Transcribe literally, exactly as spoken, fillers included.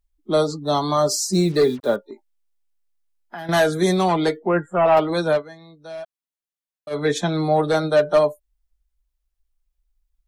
plus gamma C delta T. And as we know, liquids are always having the coefficient more than that of